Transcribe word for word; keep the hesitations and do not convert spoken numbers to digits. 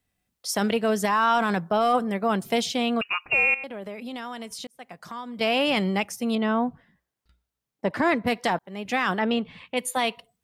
somebody goes out on a boat and they're going fishing with or they're, you know, and it's just like a calm day. And next thing you know, the current picked up and they drowned. I mean, it's like,